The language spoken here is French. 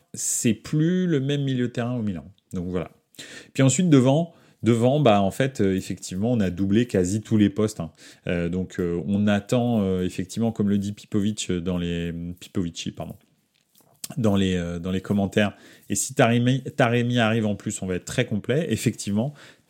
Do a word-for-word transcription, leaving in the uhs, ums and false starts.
c'est plus le même milieu de terrain au Milan. Donc voilà. Puis ensuite, devant... Devant, bah en fait, euh, effectivement, on a doublé quasi tous les postes. Hein. Euh, donc, euh, on attend, euh, effectivement, comme le dit Pipovic dans les Pipovici, pardon, dans les euh, dans les commentaires. Et si Taremi, Taremi arrive en plus, on va être très complet. Effectivement,